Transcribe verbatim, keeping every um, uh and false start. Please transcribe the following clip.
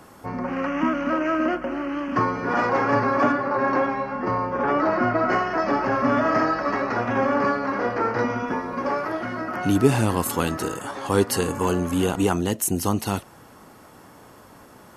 Liebe Hörerfreunde, heute wollen wir, wie am letzten Sonntag,